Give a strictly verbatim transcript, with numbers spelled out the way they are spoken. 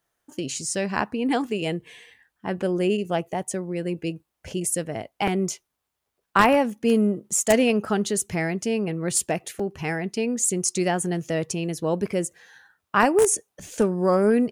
She's so happy and healthy. And I believe like that's a really big piece of it. And I have been studying conscious parenting and respectful parenting since two thousand thirteen as well, because I was thrown